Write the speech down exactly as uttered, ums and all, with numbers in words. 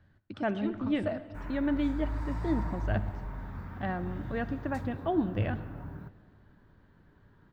Vilket kul koncept. Ja, men det är ett jättefint koncept. Um, och jag tyckte verkligen om det.